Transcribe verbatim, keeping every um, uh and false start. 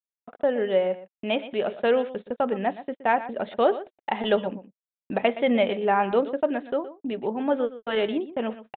أكتر ناس بيأثّروا في الثقة بالنفس بتاعة الأشخاص أهلهم، باحس إن اللي عندهم ثقة بنفسهم بيبقوا هُم صغيّرين كانوا في